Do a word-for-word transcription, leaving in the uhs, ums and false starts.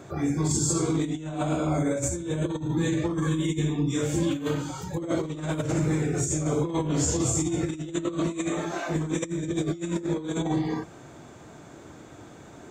Entonces solo quería agradecerle a todos ustedes por venir en un día frío, por apoyar a la gente que está haciendo cómics, por seguir creyendo que de manera independiente podemos